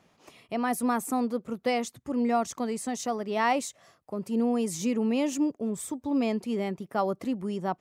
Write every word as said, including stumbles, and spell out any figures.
É mais uma ação de protesto por melhores condições salariais. Continuam a exigir o mesmo, um suplemento idêntico ao atribuído à